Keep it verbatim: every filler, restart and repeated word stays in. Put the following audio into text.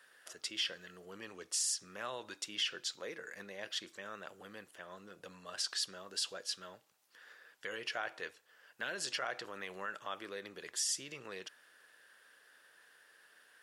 the t-shirt, and then women would smell the t-shirts later, and they actually found that women found the, the musk smell, the sweat smell, very attractive. Not as attractive when they weren't ovulating, but exceedingly attractive.